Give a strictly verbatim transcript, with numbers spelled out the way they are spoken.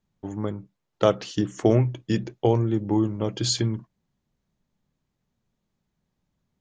movement that he found it only by noticing